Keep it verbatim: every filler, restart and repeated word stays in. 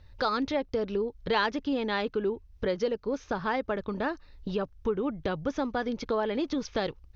కాంట్రాక్టర్లు, రాజకీయ నాయకులు ప్రజలకు సహాయపడకుండా ఎప్పుడూ డబ్బు సంపాదించుకోవాలనే చూస్తారు.